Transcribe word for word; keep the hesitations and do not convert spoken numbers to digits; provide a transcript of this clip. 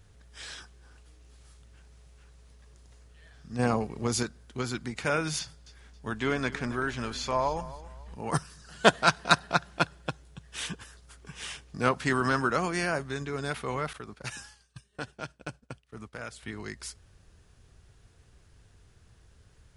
Now, was it was it because we're doing the conversion of Saul? Or nope, he remembered, oh yeah, I've been doing F O F for the past for the past few weeks.